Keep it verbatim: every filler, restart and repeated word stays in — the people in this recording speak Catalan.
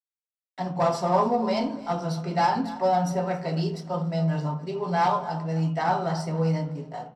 En qualsevol moment, els aspirants poden ser requerits pels membres del tribunal acreditar la seva identitat.